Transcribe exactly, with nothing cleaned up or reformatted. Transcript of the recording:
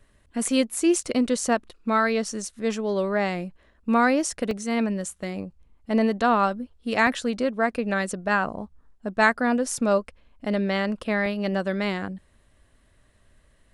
As he had ceased to intercept Marius's visual array, Marius could examine this thing, and in the daub he actually did recognize a battle, a background of smoke, and a man carrying another man.